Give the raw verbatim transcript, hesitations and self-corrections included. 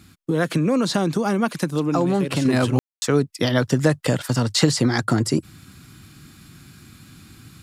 ولكن نونو سانتو أنا ما كنت أنتظر أو ممكن يا أبو سعود يعني لو تتذكر فترة تشيلسي مع كونتي